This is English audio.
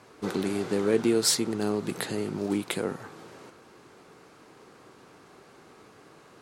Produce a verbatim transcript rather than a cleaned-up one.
Suddenly, the radio signal became weaker.